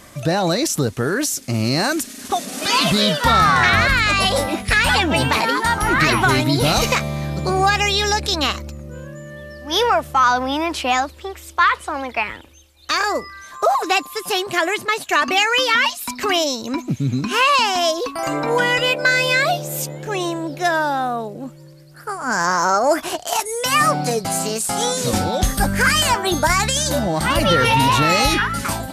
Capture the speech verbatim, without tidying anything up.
ballet slippers, and oh, Baby Bop! Hi! Hi, everybody! Hi, Barney! Baby Bop. What are you looking at? We were following a trail of pink spots on the ground. Oh! Oh, that's the same color as my strawberry ice cream! Hey! Where did my ice cream go? Oh, it melted, Sissy! Oh. Hi, everybody! Oh, hi, hi there, P J!